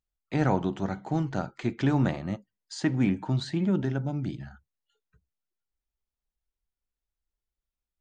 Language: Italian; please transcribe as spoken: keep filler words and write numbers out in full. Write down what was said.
Erodoto racconta che Cleomene seguì il consiglio della bambina.